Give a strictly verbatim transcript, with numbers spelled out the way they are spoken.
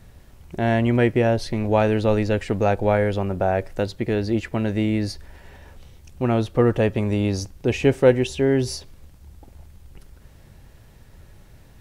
And you might be asking why there's all these extra black wires on the back. That's because each one of these, when I was prototyping these, the shift registers,